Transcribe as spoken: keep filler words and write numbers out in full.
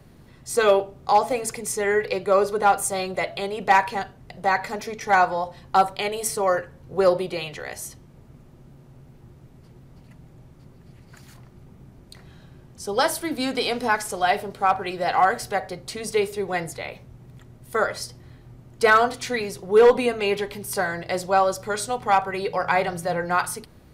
So all things considered, it goes without saying that any back backcountry travel of any sort will be dangerous. So let's review the impacts to life and property that are expected Tuesday through Wednesday. First, downed trees will be a major concern, as well as personal property or items that are not secure.